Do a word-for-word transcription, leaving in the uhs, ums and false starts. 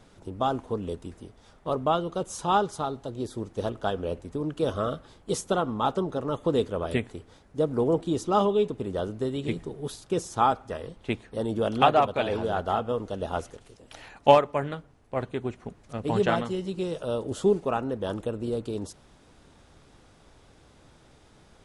थी, बाल खोल लेती थी और बाज़ वक़्त साल साल तक ये सूरत हाल कायम रहती थी। उनके यहाँ इस तरह मातम करना खुद एक रवायत थी। जब लोगों की इस्लाह हो गई तो फिर इजाज़त दे दी गई, तो उसके साथ जाए, यानी जो अल्लाह के बताए हुए आदाब है उनका लिहाज करके जाए। और पढ़ना, पढ़ के कुछ पहुंचाना। ये बात ये जी कि उसूल कुरान ने बयान कर दिया कि